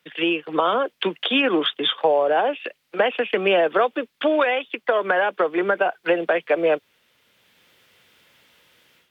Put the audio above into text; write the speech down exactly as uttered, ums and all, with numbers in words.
δείγμα του κύρους της χώρας μέσα σε μια Ευρώπη που έχει τρομερά προβλήματα, δεν υπάρχει καμία